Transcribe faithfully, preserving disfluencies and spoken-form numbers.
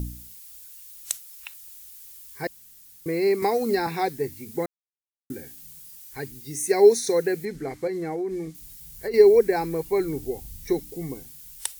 Me maunya ha de jigbon le hadzisia wo so de bibla ƒe nyawo nu eye wo de ame ƒe luʋɔ tso kume